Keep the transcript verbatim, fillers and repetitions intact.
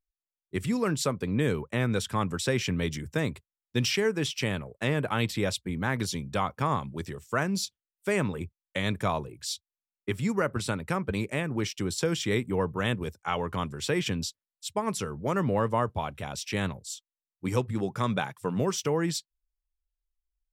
If you learned something new and this conversation made you think, then share this channel and I T S P magazine dot com with your friends, family, and colleagues. If you represent a company and wish to associate your brand with our conversations, sponsor one or more of our podcast channels. We hope you will come back for more stories